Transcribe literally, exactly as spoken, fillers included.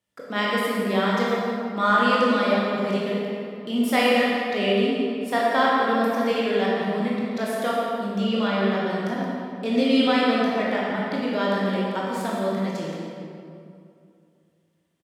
Magazine വ്യാജവും മാറിയതുമായ ഓഹരികൾ, insider trading, സർക്കാർ ഉടമസ്ഥതയിലുള്ള യൂണിറ്റ് ട്രസ്റ്റ് ഓഫ് ഇന്ത്യയുമായുള്ള ബന്ധം എന്നിവയുമായി ബന്ധപ്പെട്ട മറ്റ് വിവാദങ്ങളെ അഭിസംബോധന ചെയ്തു.